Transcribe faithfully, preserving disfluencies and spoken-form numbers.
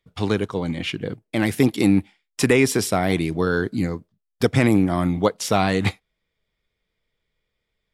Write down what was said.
political initiative. And I think in today's society where, you know, depending on what side